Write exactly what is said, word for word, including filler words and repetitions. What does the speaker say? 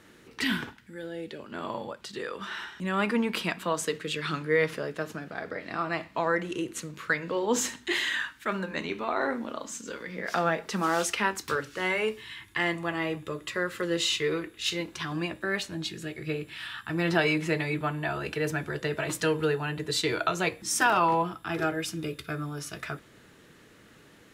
I really don't know what to do. You know, like when you can't fall asleep because you're hungry, I feel like that's my vibe right now. And I already ate some Pringles from the mini bar. What else is over here? Oh, I, tomorrow's Kat's birthday. And when I booked her for this shoot, she didn't tell me at first. And then she was like, okay, I'm gonna tell you because I know you'd want to know, like it is my birthday, but I still really want to do the shoot. I was like, so I got her some Baked by Melissa cup.